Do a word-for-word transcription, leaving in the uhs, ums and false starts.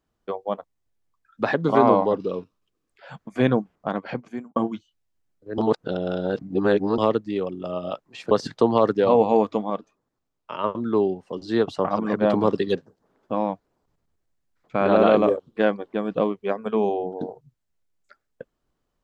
يوم وانا. بحب فينوم اه، برضه قوي. فينوم، انا بحب فينوم قوي. فينوم آه دماغ توم هاردي ولا مش فاكر، بس توم هاردي اه. هو هو توم هاردي. عامله فظيع بصراحة، عامله بحب توم جامد. هاردي جدا. اه، لا فلا لا لا لا، جامد. جامد جامد قوي بيعملوا.